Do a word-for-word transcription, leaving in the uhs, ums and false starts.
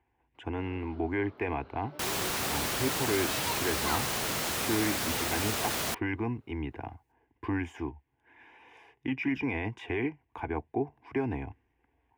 저는 목요일 때마다 페이퍼를 집에서 수요일 이 시간이 딱 불금입니다. 불수. 일주일 중에 제일 가볍고 후련해요.